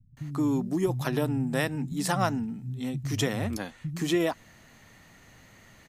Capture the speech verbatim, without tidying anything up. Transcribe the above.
그 무역 관련된 이상한 예, 규제, 네. 규제에